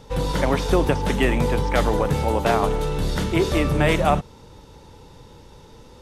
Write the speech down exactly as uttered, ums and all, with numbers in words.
and we're still just beginning to discover what it's all about. It is made up